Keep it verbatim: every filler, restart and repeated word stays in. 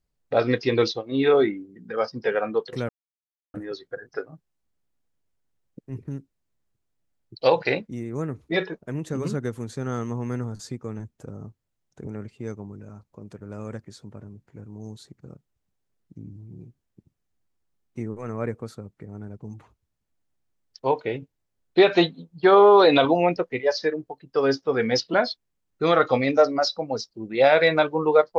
vas metiendo el sonido y le vas integrando otros Claro. sonidos diferentes, ¿no? Ujú. Ok, Y bueno, fíjate. hay muchas Ujú. cosas que funcionan más o menos así con esta tecnología, como las controladoras que son para mezclar música y, y bueno, varias cosas que van a la compu. Ok. Fíjate, yo en algún momento quería hacer un poquito de esto de mezclas. ¿Tú me recomiendas más como estudiar en algún lugar